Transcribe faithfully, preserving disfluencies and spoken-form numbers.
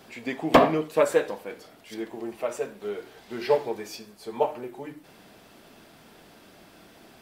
tu découvres une autre facette en fait. Tu découvres une facette de, de gens qui ont décidé de se mordre les couilles